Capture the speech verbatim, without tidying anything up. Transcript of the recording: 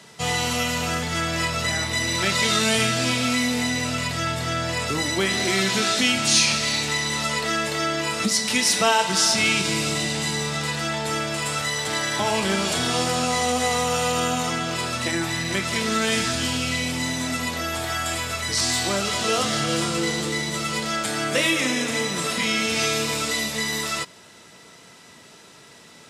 Make it rain the way the beach is kissed by the sea. Only love can make it rain. The swell of love lay in the field.